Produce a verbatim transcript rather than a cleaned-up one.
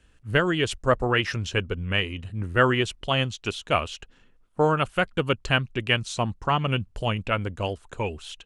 Various preparations had been made and various plans discussed for an effective attempt against some prominent point on the Gulf Coast.